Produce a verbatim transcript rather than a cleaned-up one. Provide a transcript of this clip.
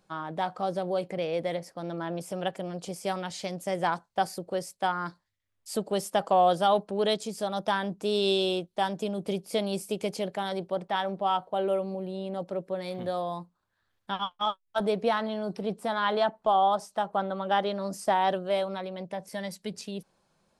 Ah, da cosa vuoi credere, secondo me? Mi sembra che non ci sia una scienza esatta su questa, su questa cosa, oppure ci sono tanti, tanti nutrizionisti che cercano di portare un po' acqua al loro mulino proponendo no, dei piani nutrizionali apposta quando magari non serve un'alimentazione specifica.